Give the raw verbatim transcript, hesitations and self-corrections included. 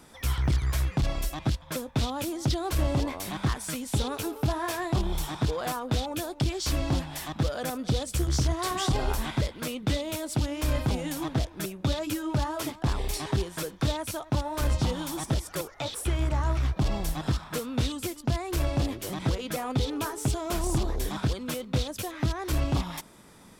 The party's jumping, I see something fine. Boy, I wanna kiss you, but I'm just too shy. Let me dance with you, let me wear you out. Here's a glass of orange juice, let's go exit out. The music's banging, way down in my soul. When you dance behind me,